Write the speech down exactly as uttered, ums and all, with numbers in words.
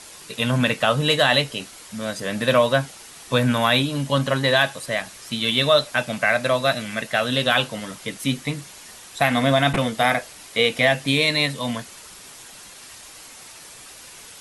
En los mercados ilegales, que donde se vende droga, pues no hay un control de datos. O sea, si yo llego a, a comprar droga en un mercado ilegal como los que existen, o sea, no me van a preguntar eh, qué edad tienes o